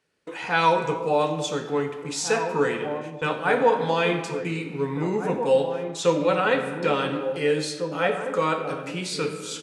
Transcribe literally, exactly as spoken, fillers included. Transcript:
how the bottles are going to be separated. Now I want mine to be removable, so what I've done is I've got a piece of